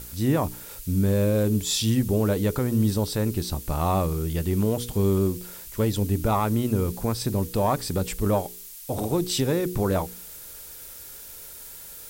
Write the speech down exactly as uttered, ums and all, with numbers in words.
dire. Même si, bon, là, il y a quand même une mise en scène qui est sympa. Il euh, y a des monstres, euh, tu vois, ils ont des baramines euh, coincées dans le thorax. Et bah, tu peux leur retirer pour les...